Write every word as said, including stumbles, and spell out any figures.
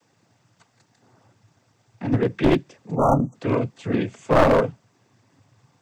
And repeat one, two, three, four.